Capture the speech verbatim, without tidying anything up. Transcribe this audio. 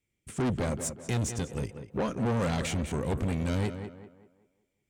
Free bets instantly. Want more action for opening night?